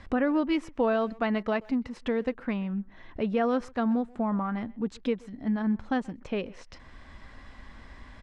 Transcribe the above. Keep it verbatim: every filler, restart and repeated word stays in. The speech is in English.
Butter will be spoiled by neglecting to stir the cream. A yellow scum will form on it, which gives it an unpleasant taste.